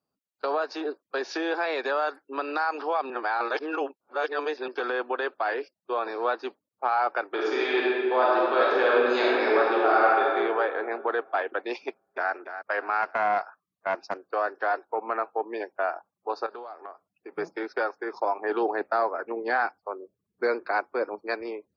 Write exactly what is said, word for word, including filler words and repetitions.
ก็ว่าสิไปซื้อให้แต่ว่ามันน้ำท่วมใช่มั้ยแล้วลุกแล้วยังไม่ถึงก็เลยบ่ได้ไปช่วงนี้ว่าสิพากันไปซื้อว่าสิเปิดเทอมอีหยังว่าสิพาไปซื้อไว้ยังบ่ได้ไปบัดนี้การไปมาก็การสัญจรการคมนาคมนี่ก็บ่สะดวกเนาะสิไปซื้อเครื่องซื้อของให้ลูกให้เต้าก็ยุ่งยากตอนเรื่องการเปิดโรงเรียนนี่